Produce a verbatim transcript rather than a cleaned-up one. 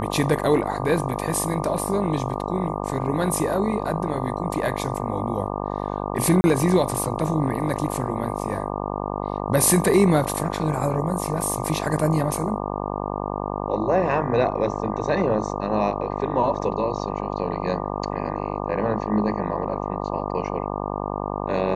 بتشدك قوي الاحداث، بتحس ان انت اصلا مش بتكون في الرومانسي قوي قد ما بيكون في اكشن في الموضوع. الفيلم لذيذ وهتستلطفه بما انك ليك في الرومانسي يعني. بس انت ايه، ما بتتفرجش غير على الرومانسي بس؟ مفيش حاجة تانية مثلا؟ والله يا عم لا، بس انت ثانية بس، انا فيلم افتر ده اصلا شفته قبل كده يعني، تقريبا الفيلم ده كان معمول ألفين وتسعتاشر.